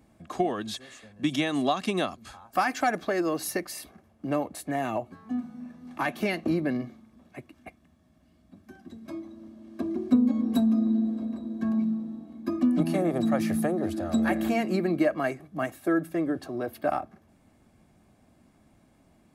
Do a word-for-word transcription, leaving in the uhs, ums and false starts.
chords began locking up. If I try to play those six notes now, I can't even. I, I, you can't even press your fingers down there. I can't even get my, my third finger to lift up.